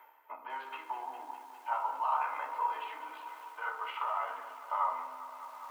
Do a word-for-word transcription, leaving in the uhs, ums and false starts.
There's people who have a lot of mental issues that are prescribed um,